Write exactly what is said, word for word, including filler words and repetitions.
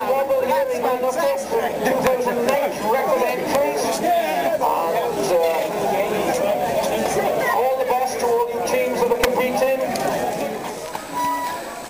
Robert Herring on the fifth, two thousand eight record entries, and uh, all the best to all you teams that are competing.